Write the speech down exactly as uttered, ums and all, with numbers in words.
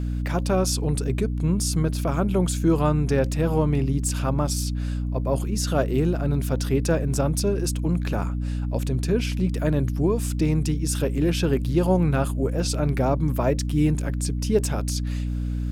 Katars und Ägyptens mit Verhandlungsführern der Terrormiliz Hamas. Ob auch Israel einen Vertreter entsandte, ist unklar. Auf dem Tisch liegt ein Entwurf, den die israelische Regierung nach U S-Angaben weitgehend akzeptiert hat.